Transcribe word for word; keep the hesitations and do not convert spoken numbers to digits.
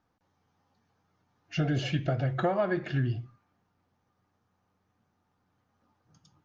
Je ne suis pas d'accord avec lui.